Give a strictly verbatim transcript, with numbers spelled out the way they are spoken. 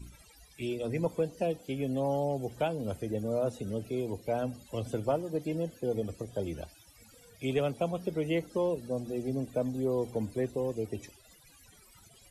Y nos dimos cuenta que ellos no buscaban una feria nueva, sino que buscaban conservar lo que tienen, pero de mejor calidad. Y levantamos este proyecto donde viene un cambio completo de techo.